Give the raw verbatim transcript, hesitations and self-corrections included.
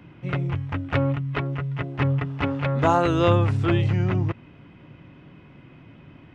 My love for you